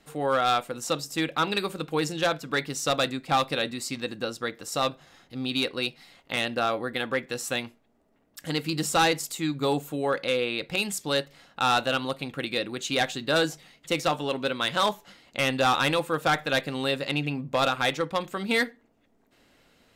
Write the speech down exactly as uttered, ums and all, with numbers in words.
for uh, for the substitute. I'm going to go for the poison jab to break his sub. I do calc it. I do see that it does break the sub immediately, and uh, we're going to break this thing. And if he decides to go for a pain split, uh, then I'm looking pretty good, which he actually does. He takes off a little bit of my health, and uh, I know for a fact that I can live anything but a hydro pump from here.